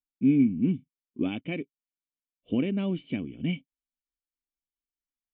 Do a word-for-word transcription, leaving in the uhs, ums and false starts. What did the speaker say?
うんうん、わかる。惚れ直しちゃうよね。